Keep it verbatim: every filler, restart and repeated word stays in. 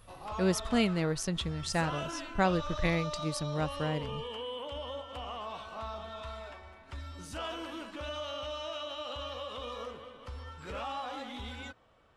It was plain they were cinching their saddles, probably preparing to do some rough riding.